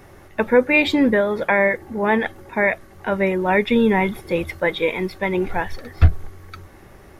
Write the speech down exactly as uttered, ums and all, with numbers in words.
Appropriation bills are one part of a larger United States budget and spending process.